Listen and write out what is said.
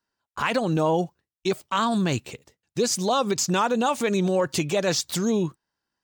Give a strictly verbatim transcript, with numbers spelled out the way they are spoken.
I don't know if I'll make it. This love, it's not enough anymore to get us through